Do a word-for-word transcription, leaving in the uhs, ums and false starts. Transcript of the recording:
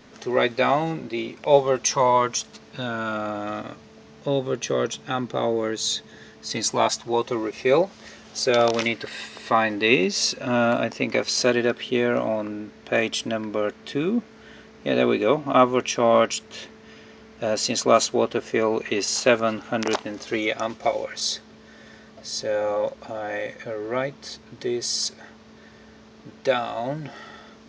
to write down the overcharged uh, overcharged amp hours since last water refill. So we need to find this. uh, I think I've set it up here on page number two. Yeah, there we go. Overcharged uh, since last water fill is seven hundred three amp hours. So I write this down